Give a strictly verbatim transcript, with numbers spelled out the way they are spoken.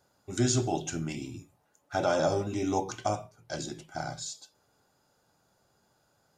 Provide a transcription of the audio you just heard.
visible to me, had I only looked up as it passed.